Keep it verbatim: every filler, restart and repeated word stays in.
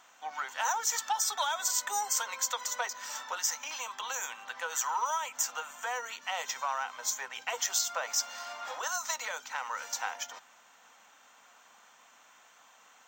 roof. How is this possible? How is a school sending stuff to space? Well, it's a helium balloon that goes right to the very edge of our atmosphere, the edge of space, with a video camera attached.